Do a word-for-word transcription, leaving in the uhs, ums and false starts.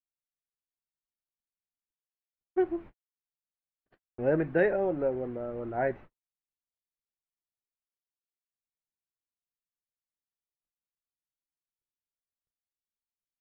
وهي متضايقة ولا ولا ولا عادي؟